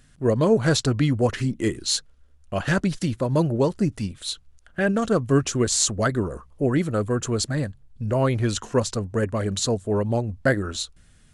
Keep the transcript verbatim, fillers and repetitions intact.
Rameau has to be what he is, a happy thief among wealthy thieves, and not a virtuous swaggerer or even a virtuous man, gnawing his crust of bread by himself or among beggars.